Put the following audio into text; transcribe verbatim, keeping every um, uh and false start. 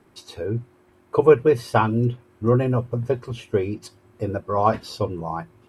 Covered with sand, running up a little street in the bright sunlight.